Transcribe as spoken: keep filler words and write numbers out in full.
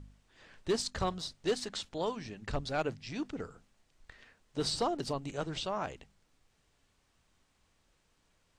This comes, this explosion comes out of Jupiter. The sun is on the other side.